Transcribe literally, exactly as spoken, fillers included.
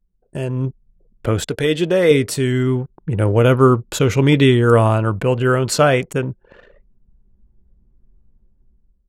and post a page a day to, you know, whatever social media you're on, or build your own site. And